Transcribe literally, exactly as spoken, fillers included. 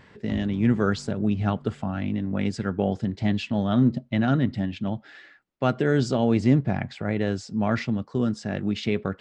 in a universe that we help define in ways that are both intentional and unintentional. But there's always impacts, right? As Marshall McLuhan said, we shape our